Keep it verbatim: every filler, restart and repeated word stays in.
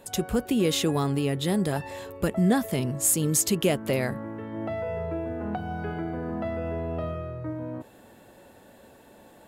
to put the issue on the agenda, but nothing seems to get there.